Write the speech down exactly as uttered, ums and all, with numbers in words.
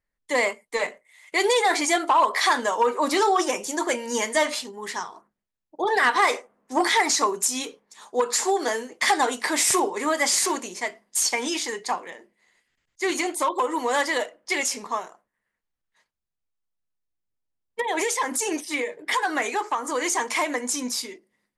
对对，因为那段时间把我看的，我我觉得我眼睛都会粘在屏幕上了。我哪怕不看手机，我出门看到一棵树，我就会在树底下潜意识的找人，就已经走火入魔到这个这个情况了。对，我就想进去，看到每一个房子，我就想开门进去。